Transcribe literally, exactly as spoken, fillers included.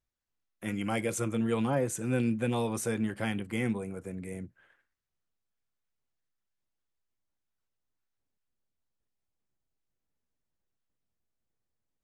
and you might get something real nice, and then then all of a sudden you're kind of gambling within game.